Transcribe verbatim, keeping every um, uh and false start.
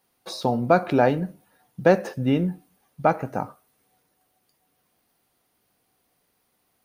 Son back-line Bet Din Bakhtha.